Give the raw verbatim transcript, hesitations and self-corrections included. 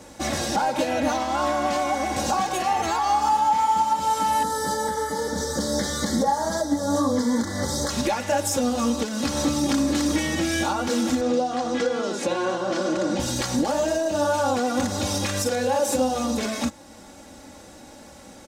I can't hide, I can't hide. Yeah, you got that something I think you'll understand when I say that something.